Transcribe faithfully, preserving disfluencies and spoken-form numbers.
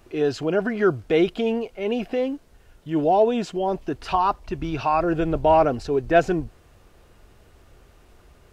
is whenever you're baking anything, you always want the top to be hotter than the bottom so it doesn't